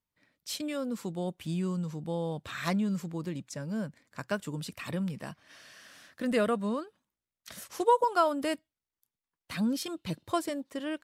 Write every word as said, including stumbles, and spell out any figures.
친윤 후보, 비윤 후보, 반윤 후보들 입장은 각각 조금씩 다릅니다. 그런데 여러분, 후보군 가운데 당신 백 퍼센트를